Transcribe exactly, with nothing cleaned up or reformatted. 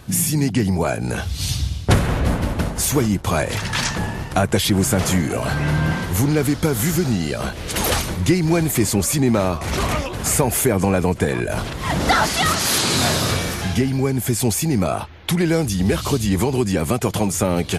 Ciné Game One. Soyez prêts. Attachez vos ceintures. Vous ne l'avez pas vu venir. Game One fait son cinéma sans faire dans la dentelle. Attention ! Game One fait son cinéma tous les lundis, mercredis et vendredis à vingt heures trente-cinq